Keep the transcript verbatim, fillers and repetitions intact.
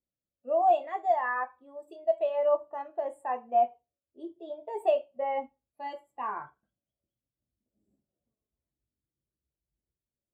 Draw another arc using the pair of compass such that it intersects the first arc.